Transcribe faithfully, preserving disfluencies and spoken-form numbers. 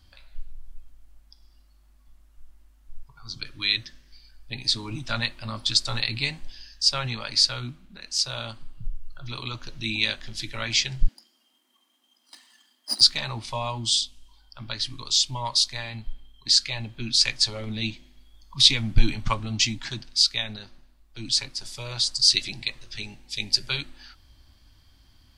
That was a bit weird. I think it's already done it and I've just done it again. So anyway, so let's uh, have a little look at the uh, configuration. So scan all files, and basically we've got a smart scan. We scan the boot sector only. Obviously, if you're having booting problems, you could scan the boot sector first to see if you can get the thing to boot.